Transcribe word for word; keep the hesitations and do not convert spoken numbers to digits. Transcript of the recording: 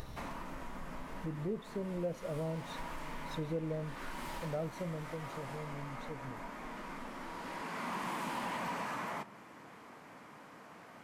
He lives in Les Avants, Switzerland, and also maintains a home in Sydney.